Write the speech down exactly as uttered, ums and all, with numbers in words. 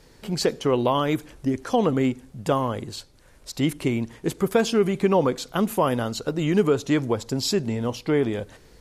banking sector alive, the economy dies. Steve Keen is Professor of Economics and Finance at the University of Western Sydney in Australia.